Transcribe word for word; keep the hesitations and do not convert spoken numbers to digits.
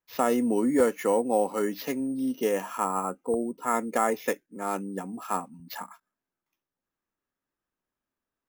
細妹約咗我去青衣嘅下高灘街食晏飲下午茶。